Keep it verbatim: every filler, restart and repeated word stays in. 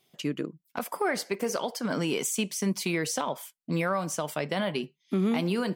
you do. Of course, because ultimately it seeps into yourself and your own self-identity. Mm-hmm. And you